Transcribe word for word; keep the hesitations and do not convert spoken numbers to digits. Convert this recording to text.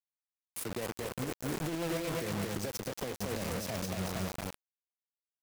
forget it.